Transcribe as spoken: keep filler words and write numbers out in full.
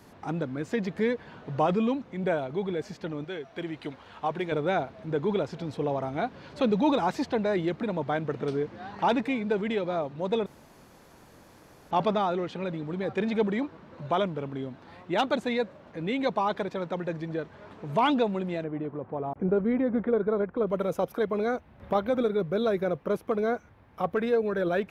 அந்த மெசேஜுக்கு பதிலும் இந்த கூகுள் அசிஸ்டன்ட் வந்து தெரிவிக்கும் அப்படிங்கிறத இந்த கூகுள் அசிஸ்டன்ட் சொல்ல வராங்க. ஸோ இந்த கூகுள் அசிஸ்டண்ட்டை எப்படி நம்ம பயன்படுத்துறது, அதுக்கு இந்த வீடியோவை முதல்ல அப்போ தான் அதில் விஷயங்களை நீங்கள் முழுமையாக தெரிஞ்சிக்க முடியும், பலன் பெற முடியும். என் பேர் சையத், நீங்கள் பார்க்குற சேனல் தமிழ் டெக் ஜிஞ்சர். வாங்க முழுமையான வீடியோக்குள்ளே போகலாம். இந்த வீடியோக்கு கீழே இருக்கிற ரெட் கலர் பட்டனை சப்ஸ்கிரைப் பண்ணுங்கள், பக்கத்தில் இருக்கிற பெல் ஐக்கானை ப்ரெஸ் பண்ணுங்கள், அப்படியே உங்களுடைய லைக்